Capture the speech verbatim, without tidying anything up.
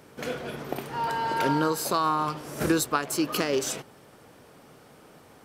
A new song produced by T K.